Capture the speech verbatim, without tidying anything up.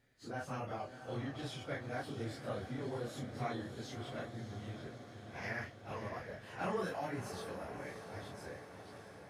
So that's not about, oh, you're disrespecting. That's what they used to tell you. If you don't wear a suit and tie, you're disrespecting the music. Ah, I don't know about that. I don't know that audiences feel that way, I should say.